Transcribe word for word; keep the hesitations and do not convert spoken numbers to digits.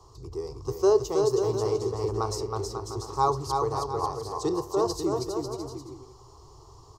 to be doing. The third change that he made and made a massive, massive, was how he spread out. So in the first two weeks,